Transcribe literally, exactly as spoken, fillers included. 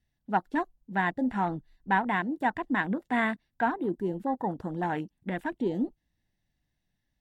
vật chất và tinh thần, bảo đảm cho cách mạng nước ta có điều kiện vô cùng thuận lợi để phát triển.